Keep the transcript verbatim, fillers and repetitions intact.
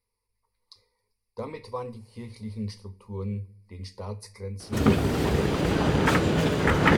Damit waren die kirchlichen Strukturen den Staatsgrenzen